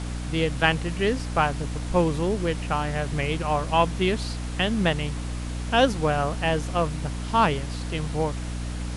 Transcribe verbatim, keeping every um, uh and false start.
The advantages by the proposal which I have made are obvious and many, as well as of the highest importance.